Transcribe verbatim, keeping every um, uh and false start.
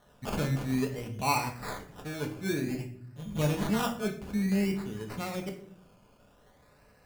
It's going to be a box full of food, but it's not like cremation. It's not like a